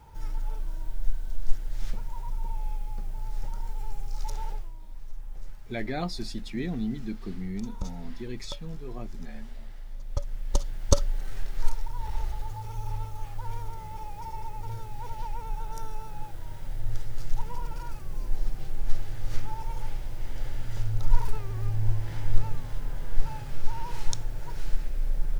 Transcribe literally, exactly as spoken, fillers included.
La gare se situait en limite de commune, en direction de Ravenel.